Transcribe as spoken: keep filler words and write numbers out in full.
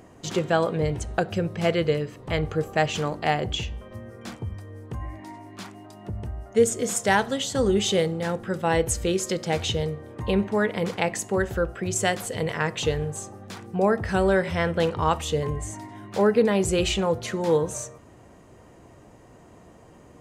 development a competitive and professional edge. This established solution now provides face detection, import and export for presets and actions, more color handling options, organizational tools,